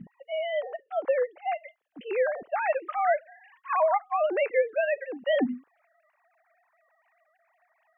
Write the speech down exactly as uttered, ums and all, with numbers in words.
Oh, they're dead here inside of cars. How are all the makers going to do this?